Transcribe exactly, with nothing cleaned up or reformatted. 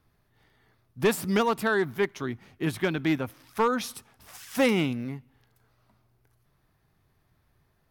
This military victory is going to be the first thing